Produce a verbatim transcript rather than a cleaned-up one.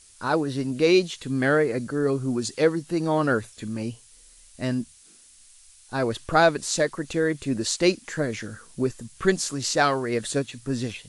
I was engaged to marry a girl who was everything on earth to me, and I was private secretary to the state treasurer with the princely salary of such a position.